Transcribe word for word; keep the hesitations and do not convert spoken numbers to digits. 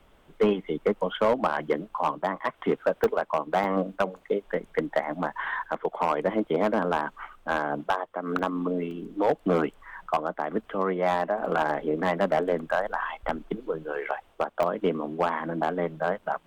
đi thì cái con số mà vẫn còn đang active, tức là còn đang trong cái, cái tình trạng mà à, phục hồi đó anh chị đó là à, ba trăm năm mươi mốt người. Còn ở tại Victoria đó là hiện nay nó đã lên tới là hai trăm chín mươi người rồi, và tối đêm hôm qua nó đã lên tới là